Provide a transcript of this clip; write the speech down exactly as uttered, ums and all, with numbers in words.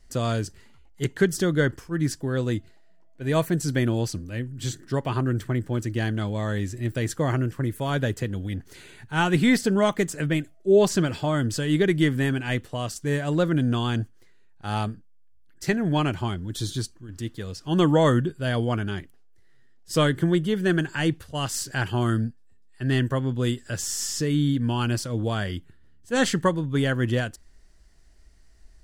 size, it could still go pretty squirrely. But the offense has been awesome. They just drop one hundred twenty points a game, no worries. And if they score one hundred twenty-five, they tend to win. Uh, the Houston Rockets have been awesome at home, so you got to give them an A plus. They're eleven and nine, um, ten and one at home, which is just ridiculous. On the road, they are one and eight. So can we give them an A plus at home and then probably a C minus away? So that should probably average out